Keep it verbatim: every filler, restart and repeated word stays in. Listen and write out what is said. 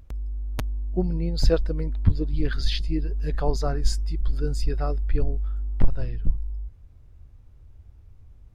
O menino certamente poderia resistir a causar esse tipo de ansiedade pelo padeiro.